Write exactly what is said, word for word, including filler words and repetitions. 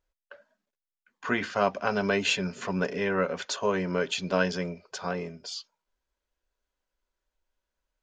Prefab animation from the era of toy merchandising tie-ins.